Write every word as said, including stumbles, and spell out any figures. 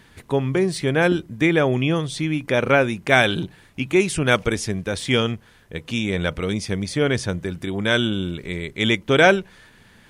convencional de la Unión Cívica Radical y que hizo una presentación aquí en la provincia de Misiones ante el Tribunal eh, Electoral